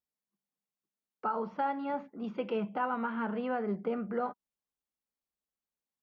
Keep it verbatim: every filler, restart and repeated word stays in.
Pausanias dice que estaba más arriba del templo